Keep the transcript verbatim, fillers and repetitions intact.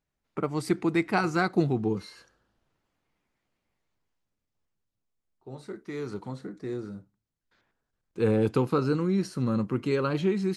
para você poder casar com robôs. Com certeza, com certeza. É, eu tô fazendo isso, mano, porque lá já existe